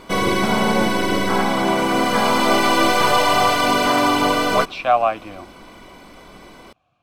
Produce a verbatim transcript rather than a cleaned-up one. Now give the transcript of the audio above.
What shall I do?